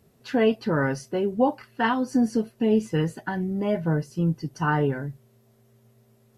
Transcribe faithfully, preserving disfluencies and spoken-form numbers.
Traitors, they walk thousands of paces and never seem to tire.